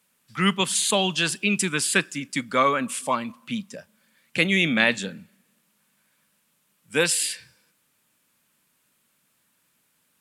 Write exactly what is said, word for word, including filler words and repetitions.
group of soldiers into the city to go and find Peter. Can you imagine? This